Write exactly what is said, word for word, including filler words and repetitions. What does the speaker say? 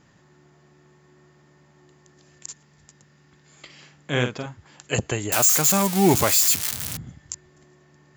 это это я сказал глупость